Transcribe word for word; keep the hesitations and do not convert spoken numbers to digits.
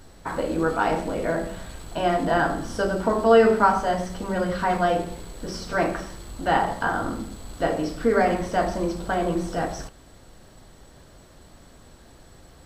that you revise later. And um, so the portfolio process can really highlight the strengths that, um, that these pre-writing steps and these planning steps